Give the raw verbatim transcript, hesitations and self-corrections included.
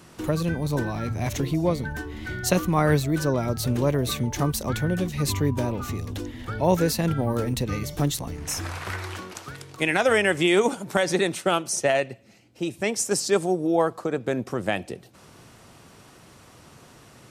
the president was alive after he wasn't. Seth Meyers reads aloud some letters from Trump's alternative history battlefield. All this and more in today's Punchlines. In another interview, President Trump said he thinks the Civil War could have been prevented.